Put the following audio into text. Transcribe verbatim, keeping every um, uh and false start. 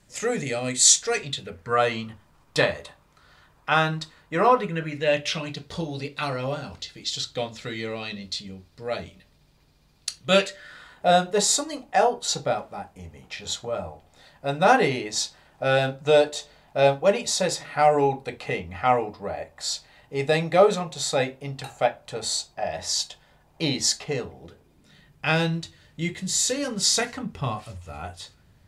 through the eye, straight into the brain, dead. And you're hardly going to be there trying to pull the arrow out if it's just gone through your eye and into your brain. But um, there's something else about that image as well, and that is uh, that uh, when it says Harold the King, Harold Rex, it then goes on to say interfectus est, is killed. And you can see on the second part of that,